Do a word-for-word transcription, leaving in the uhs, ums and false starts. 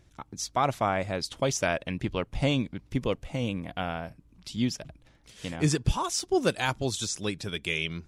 Spotify has twice that, and people are paying. People are paying uh, to use that. You know? Is it possible that Apple's just late to the game?